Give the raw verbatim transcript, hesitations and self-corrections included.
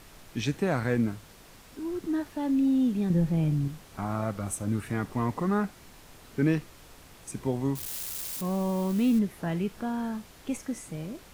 J'étais à Rennes. Toute ma famille vient de Rennes. Ah, ben ça nous fait un point en commun. Tenez, c'est pour vous. Oh, mais il ne fallait pas. Qu'est-ce que c'est ?